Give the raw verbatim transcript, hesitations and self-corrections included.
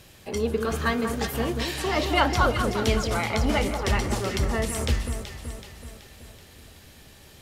Me because time is essence. So actually on top of convenience, right, I really like the Twilight as well because